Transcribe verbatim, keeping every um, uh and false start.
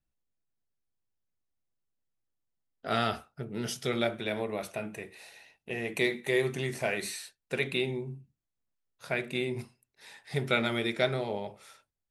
Ah, nosotros la empleamos bastante. Eh, ¿qué, qué utilizáis? ¿Trekking, hiking, en plan americano?